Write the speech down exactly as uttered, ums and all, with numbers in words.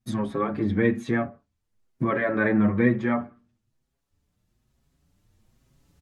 sono stato anche in Svezia, vorrei andare in Norvegia.